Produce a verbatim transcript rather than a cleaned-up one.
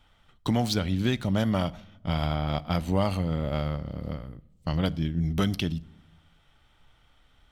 Comment vous arrivez quand même à, à avoir euh, à, enfin, voilà, des, une bonne qualité